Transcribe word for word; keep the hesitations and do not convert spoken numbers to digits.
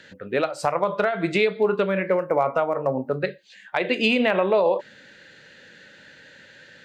ఉంటుంది. ఇలా సర్వత్రా విజయపూరితమైనటువంటి వాతావరణం ఉంటుంది. అయితే ఈ నెలలో